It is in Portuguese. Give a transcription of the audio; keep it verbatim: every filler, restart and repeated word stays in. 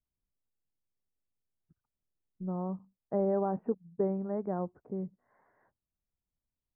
Não, é, eu acho bem legal, porque